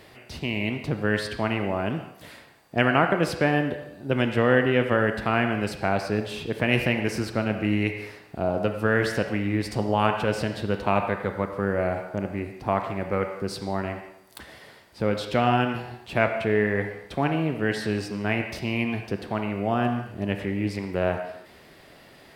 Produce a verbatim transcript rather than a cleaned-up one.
nineteen to verse twenty-one. And we're not going to spend the majority of our time in this passage. If anything, this is going to be uh, the verse that we use to launch us into the topic of what we're uh, going to be talking about this morning. So it's John chapter twenty, verses nineteen to twenty-one. And if you're using the